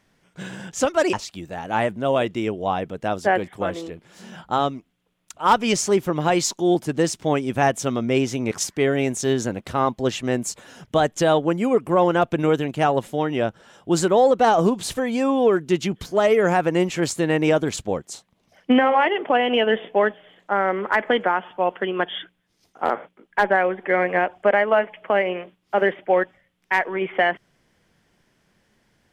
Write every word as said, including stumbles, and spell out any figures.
Somebody asked you that. I have no idea why, but that was That's a good question. Um, obviously, from high school to this point, you've had some amazing experiences and accomplishments. But uh, when you were growing up in Northern California, was it all about hoops for you, or did you play or have an interest in any other sports? No, I didn't play any other sports. Um, I played basketball pretty much uh, as I was growing up, but I loved playing other sports at recess.